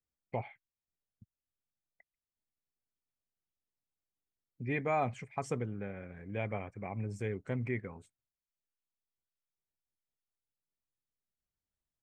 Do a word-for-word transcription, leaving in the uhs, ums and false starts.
صح. دي بقى هتشوف حسب ال- اللعبة هتبقى عاملة ازاي وكام جيجا اصلا.